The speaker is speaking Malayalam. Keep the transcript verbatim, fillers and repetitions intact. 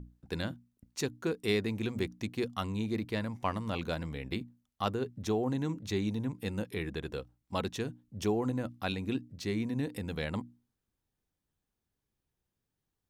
ത്തിന് ചെക്ക് ഏതെങ്കിലും വ്യക്തിക്ക് അംഗീകരിക്കാനും പണം നൽകാനും വേണ്ടി, അത് ജോണിനും ജെയിനിനും എന്ന് എഴുതരുത്, മറിച്ച് ജോണിന് അല്ലെങ്കിൽ ജെയിനിന് എന്ന് വേണം.